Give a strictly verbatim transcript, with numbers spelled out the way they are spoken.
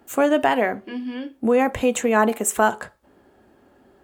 for the better. Mm-hmm. We are patriotic as fuck.